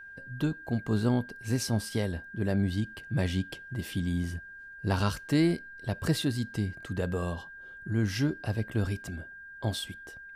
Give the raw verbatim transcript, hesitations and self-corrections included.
deux composantes essentielles de la musique magique des Phillies. La rareté, la préciosité tout d'abord, le jeu avec le rythme ensuite.